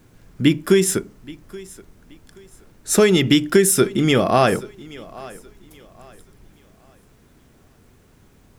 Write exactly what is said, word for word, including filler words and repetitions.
びっくりす。そいにびっくりす意味はあーよ。